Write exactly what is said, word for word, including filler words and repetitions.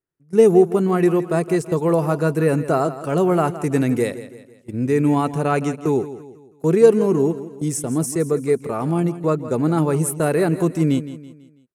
ಮೊದ್ಲೇ ಓಪನ್ ಮಾಡಿರೋ ಪ್ಯಾಕೇಜ್ ತಗೊಳ್ಳೋ ಹಾಗಾದ್ರೆ ಅಂತ ಕಳವಳ ಆಗ್ತಿದೆ ನಂಗೆ. ಹಿಂದೇನೂ ಆ ಥರ ಆಗಿತ್ತು. ಕೊರಿಯರ್ನೋರು ಈ ಸಮಸ್ಯೆ ಬಗ್ಗೆ ಪ್ರಾಮಾಣಿಕ್ವಾಗ್ ಗಮನ ವಹಿಸ್ತಾರೆ ಅನ್ಕೋತೀನಿ.